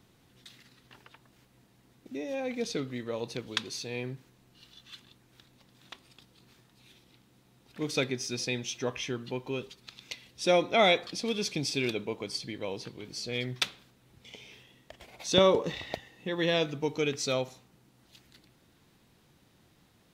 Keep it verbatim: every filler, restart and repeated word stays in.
Yeah, I guess it would be relatively the same. Looks like it's the same structure booklet. So, alright, so we'll just consider the booklets to be relatively the same. So, here we have the booklet itself.